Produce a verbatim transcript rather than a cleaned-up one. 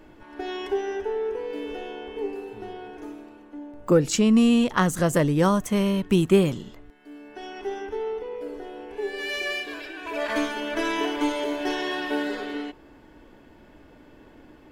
گلچینی از غزلیات بیدل.